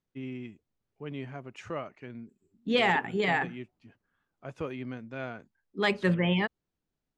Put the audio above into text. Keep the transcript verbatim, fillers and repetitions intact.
the when you have a truck and yeah, yeah. You, I thought you meant that. Like so, the van?